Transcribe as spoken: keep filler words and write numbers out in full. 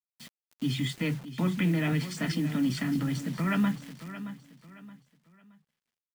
Y si usted por primera vez está sintonizando este programa,